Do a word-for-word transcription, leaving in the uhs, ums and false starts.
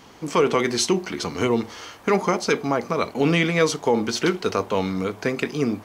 företaget i stort liksom, hur de, hur de sköt sig på marknaden. Och nyligen så kom beslutet att de tänker inte